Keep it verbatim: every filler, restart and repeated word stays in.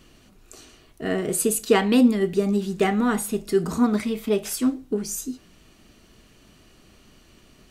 Euh, c'est ce qui amène bien évidemment à cette grande réflexion aussi.